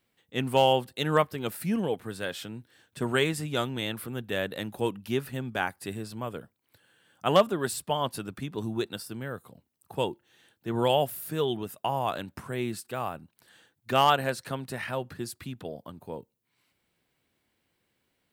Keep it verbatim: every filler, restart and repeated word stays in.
involved interrupting a funeral procession to raise a young man from the dead and, quote, give him back to his mother. I love the response of the people who witnessed the miracle. Quote, they were all filled with awe and praised God. God has come to help his people, unquote.